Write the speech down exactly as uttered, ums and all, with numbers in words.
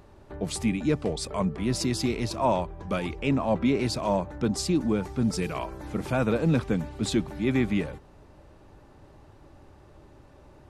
of stuur 'n e-pos aan b c c s a by n a b s a punt co punt z a. Vir verdere inligting besoek w w w punt